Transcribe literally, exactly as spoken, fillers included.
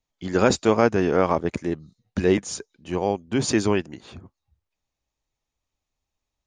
Il restera d'ailleurs avec les Blades durant deux saisons et demie.